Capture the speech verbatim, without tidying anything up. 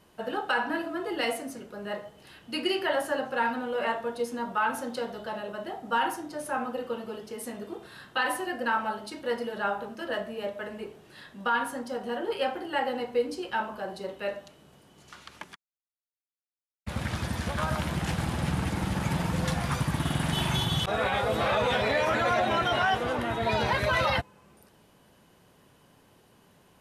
అదిలో పద్నాలుగు మంది లైసెన్సులు పొందారు. డిగ్రీ కళాశాల ప్రాంగణంలో ఏర్పాటు చేసిన బాణసంచా దుకాణాల వద్ద బాణసంచా సామగ్రి కొనుగోలు చేసేందుకు పరిసర గ్రామాల నుంచి ప్రజలు రావడంతో రద్దీ ఏర్పడింది. బాణసంచా ధరలు ఎప్పటిలాగానే పెంచి అమ్మకాలు జరిపారు.